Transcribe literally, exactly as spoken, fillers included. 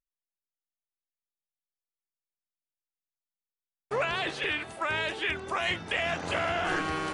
Crashing, crashing, break dancers!